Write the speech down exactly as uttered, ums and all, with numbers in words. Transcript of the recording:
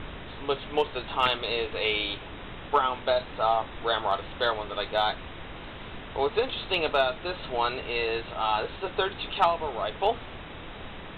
which most of the time is a Brown Betts uh, ramrod, a spare one that I got. But what's interesting about this one is uh, this is a thirty-two caliber rifle.